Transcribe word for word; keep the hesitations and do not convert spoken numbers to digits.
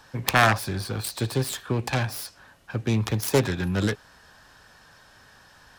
Different classes of statistical tests have been considered in the literature.